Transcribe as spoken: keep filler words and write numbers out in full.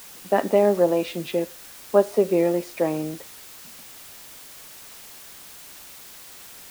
that their relationship was severely strained.